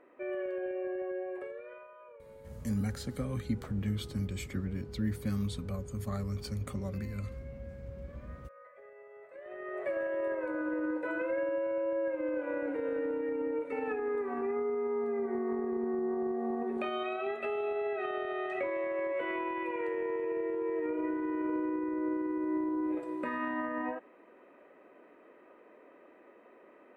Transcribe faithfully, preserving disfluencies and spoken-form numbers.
In Mexico, he produced and distributed three films about the violence in Colombia.